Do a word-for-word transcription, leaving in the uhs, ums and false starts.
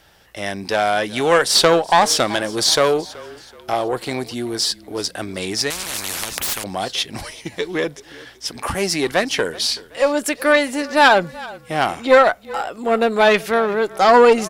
And uh, you are so awesome, and it was so, uh, working with you was, was amazing, and you helped so much, and we, we had some crazy adventures. It was a crazy time. Yeah. You're uh, one of my favorites, always